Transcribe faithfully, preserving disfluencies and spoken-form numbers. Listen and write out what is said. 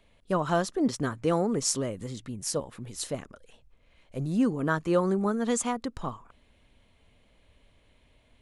Your husband is not the only slave that has been sold from his family, and you are not the only one that has had to part.